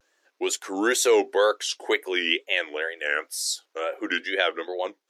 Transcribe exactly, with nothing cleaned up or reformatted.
was Caruso, Burks, Quickley, and Larry Nance. Uh, who did you have number one?